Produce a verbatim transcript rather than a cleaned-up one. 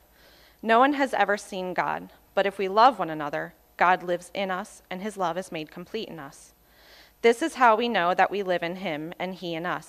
No one has ever seen God, but if we love one another, God lives in us, and his love is made complete in us. This is how we know that we live in him and he in us,